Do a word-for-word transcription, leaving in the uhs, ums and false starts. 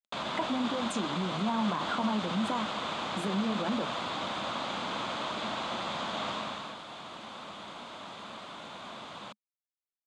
Các nhân viên chỉ nhìn nhau mà không ai đứng ra, dường như đoán được.